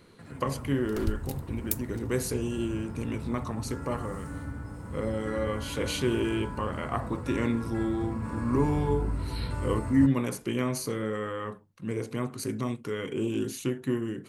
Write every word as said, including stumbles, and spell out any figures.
Je pense que, euh, comme je viens de le dire, je vais essayer de maintenant commencer par euh, euh, chercher par- à côté un nouveau boulot, euh, vu mon expérience, euh, mes expériences précédentes euh, et ce que